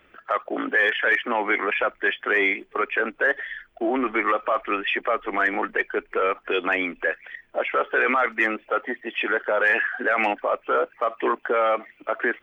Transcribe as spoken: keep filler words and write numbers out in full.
acum de șaizeci și nouă virgulă șaptezeci și trei la sută, cu unu virgulă patruzeci și patru mai mult decât înainte. Aș vrea să remarc din statisticile care le-am în față faptul că a crescut